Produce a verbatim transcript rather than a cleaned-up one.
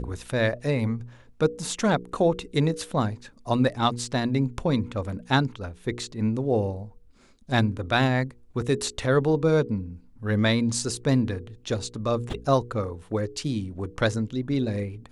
with fair aim, but the strap caught in its flight on the outstanding point of an antler fixed in the wall, and the bag, with its terrible burden, remained suspended just above the alcove where tea would presently be laid.